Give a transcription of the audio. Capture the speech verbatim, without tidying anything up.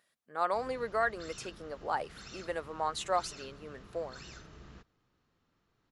not only regarding the taking of life, even of a monstrosity in human form.